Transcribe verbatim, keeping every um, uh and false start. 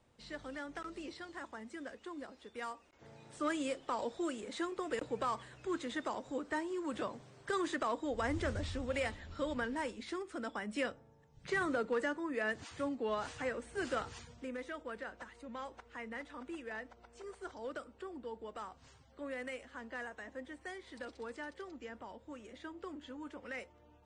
是衡量当地生态环境的重要指标。所以，保护野生东北虎豹不只是保护单一物种，更是保护完整的食物链和我们赖以生存的环境。这样的国家公园，中国还有四个，里面生活着大熊猫、海南长臂猿、金丝猴等众多国宝。公园内涵盖了百分之三十的国家重点保护野生动植物种类。